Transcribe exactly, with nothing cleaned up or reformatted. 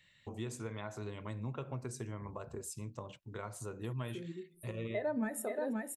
Ouvi essas ameaças da minha mãe, nunca aconteceu de minha mãe bater assim, então, tipo, graças a Deus, mas Sim. é, Era mais só Era pra mais